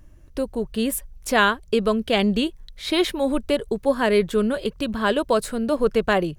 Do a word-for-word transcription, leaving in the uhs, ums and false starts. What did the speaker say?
তো কুকিজ, চা এবং ক্যান্ডি শেষ মুহূর্তের উপহারের জন্য একটি ভাল পছন্দ হতে পারে।